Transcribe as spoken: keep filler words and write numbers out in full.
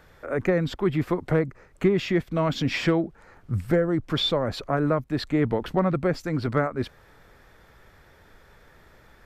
Again, squidgy foot peg, gear shift nice and short, very precise. I love this gearbox. One of the best things about this